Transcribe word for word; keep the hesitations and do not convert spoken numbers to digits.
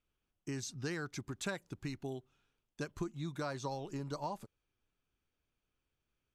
is there to protect the people that put you guys all into office.